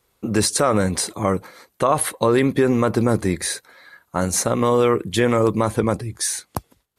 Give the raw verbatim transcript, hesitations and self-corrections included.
These talents are tough Olympian mathematics and some other general mathematics.